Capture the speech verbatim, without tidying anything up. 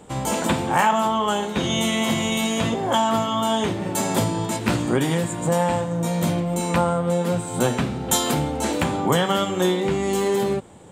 Abilene, Abilene, prettiest town I've ever seen. Women need